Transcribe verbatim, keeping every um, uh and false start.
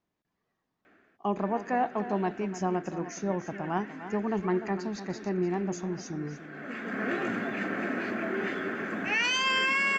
El robot que automatitza la traducció al català té algunes mancances que estem mirant de solucionar.